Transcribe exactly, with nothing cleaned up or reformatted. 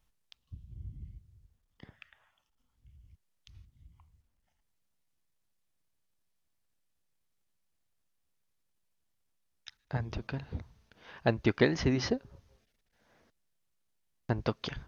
Antioquel. ¿Antioquel se dice? Antoquia.